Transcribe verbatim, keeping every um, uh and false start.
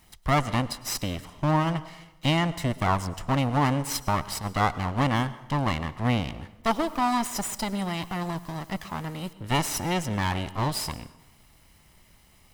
President Steve Horn, and two thousand twenty-one Spark Soldotna winner Delana Green. The whole goal is to stimulate our local economy. This is Maddie Olson.